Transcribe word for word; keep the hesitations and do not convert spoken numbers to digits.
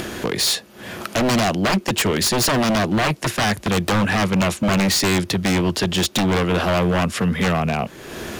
choice. I may not like the choices, I may not like the fact that I don't have enough money saved to be able to just do whatever the hell I want from here on out.